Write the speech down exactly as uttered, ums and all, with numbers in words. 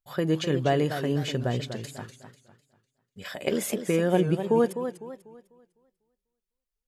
מיוחדת של בעלי חיים שבה השתתפה. מיכאל סיפר על ביקורת